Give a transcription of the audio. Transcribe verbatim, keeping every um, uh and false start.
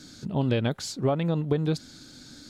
on Linux, running on Windows